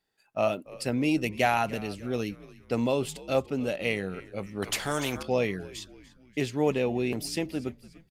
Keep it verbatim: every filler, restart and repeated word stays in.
Uh, to me, the guy that is really the most up in the air of returning players is Roydell Williams, simply because